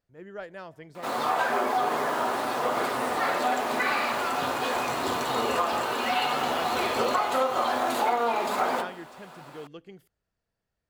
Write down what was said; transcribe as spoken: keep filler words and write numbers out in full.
Maybe right now things aren't. Now you're tempted to go looking for